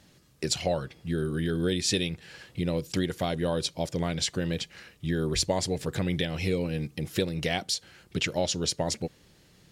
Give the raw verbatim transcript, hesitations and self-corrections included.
it's hard. You're you're already sitting, you know, three to five yards off the line of scrimmage. You're responsible for coming downhill and, and filling gaps, but you're also responsible